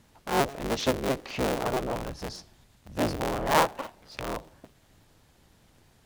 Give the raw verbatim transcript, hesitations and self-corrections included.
Uh, and this should be a Q. I don't know if this is visible or not. So